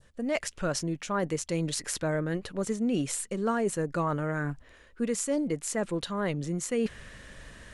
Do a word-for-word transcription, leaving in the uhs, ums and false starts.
The next person who tried this dangerous experiment was his niece, Eliza Garner, who descended several times in safe